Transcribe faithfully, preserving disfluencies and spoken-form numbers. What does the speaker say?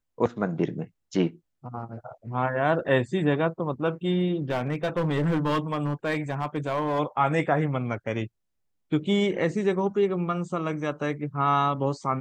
उस मंदिर में। जी। हाँ यार, हाँ यार, ऐसी जगह तो मतलब कि जाने का तो मेरा भी बहुत मन होता है कि जहाँ पे जाओ और आने का ही मन ना करे। क्योंकि ऐसी जगहों पे एक मन सा लग जाता है कि हाँ बहुत